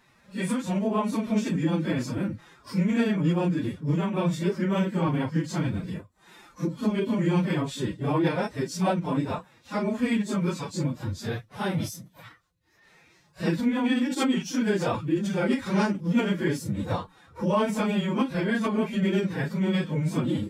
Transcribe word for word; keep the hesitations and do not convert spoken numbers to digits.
기술정보방송통신위원회에서는 국민의힘 의원들이 운영 방식에 불만을 표하며 불참했는데요. 국토교통위원회 역시 여야가 대치만 벌이다 향후 회의 일정도 잡지 못한 채 파행했습니다. 대통령의 일정이 유출되자 민주당이 강한 우려를 표했습니다. 보안상의 이유로 대외적으로 비밀인 대통령의 동선이